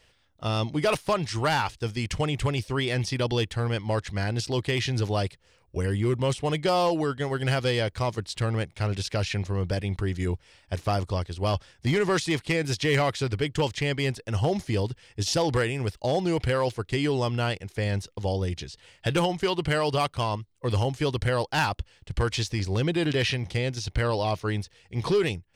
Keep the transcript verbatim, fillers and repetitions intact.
Um, we got a fun draft of the twenty twenty-three N C double A Tournament March Madness locations of like where you would most want to go. We're going we're gonna have a, a conference tournament kind of discussion from a betting preview at five o'clock as well. The University of Kansas Jayhawks are the Big twelve champions, and Home Field is celebrating with all new apparel for K U alumni and fans of all ages. Head to home field apparel dot com or the Home Field Apparel app to purchase these limited edition Kansas apparel offerings, including